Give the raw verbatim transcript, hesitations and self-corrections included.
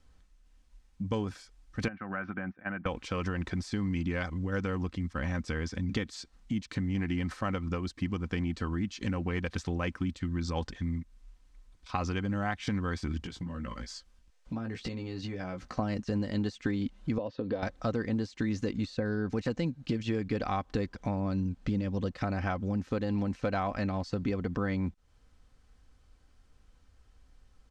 both potential residents and adult children consume media, where they're looking for answers, and gets each community in front of those people that they need to reach in a way that is likely to result in positive interaction versus just more noise. My understanding is you have clients in the industry. You've also got other industries that you serve, which I think gives you a good optic on being able to kind of have one foot in, one foot out, and also be able to bring